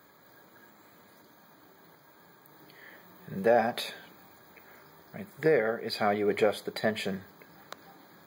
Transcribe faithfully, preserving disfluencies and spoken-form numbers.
And that right there is how you adjust the tension